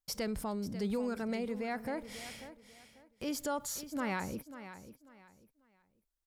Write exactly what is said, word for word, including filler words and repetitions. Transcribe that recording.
stem van de jongere medewerker, is dat, nou ja, ik,